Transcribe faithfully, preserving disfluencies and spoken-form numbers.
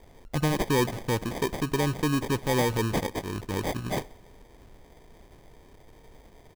about the age of thirty-six, but I'm fully to follow him properly, so